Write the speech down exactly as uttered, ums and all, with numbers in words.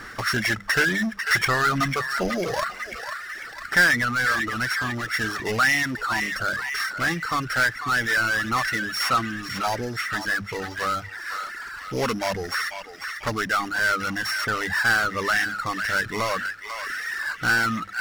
Oxygen two, tutorial number four. Okay, I'm going to move on to the next one, which is land contacts. Land contacts maybe are not in some models, for example, uh, water models probably don't have and necessarily have a land contact log. Um,